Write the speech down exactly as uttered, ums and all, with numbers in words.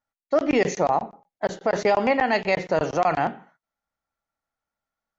Tot i això, especialment en aquesta zona.